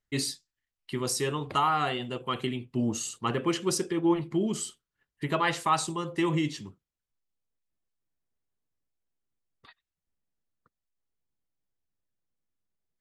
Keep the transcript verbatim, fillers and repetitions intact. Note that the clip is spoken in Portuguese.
Isso. Que você não tá ainda com aquele impulso. Mas depois que você pegou o impulso, fica mais fácil manter o ritmo.